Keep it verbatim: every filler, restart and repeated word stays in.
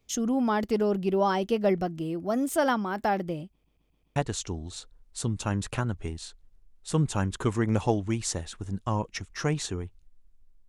ಶುರು ಮಾಡ್ತಿರೋರ್ಗಿರೋ ಆಯ್ಕೆಗಳ್ ಬಗ್ಗೆ ಒಂದ್ಸಲ ಮಾತಾಡ್ದೆ. Pedestals, sometimes canopies, sometimes covering the whole recess with an arch of tracery.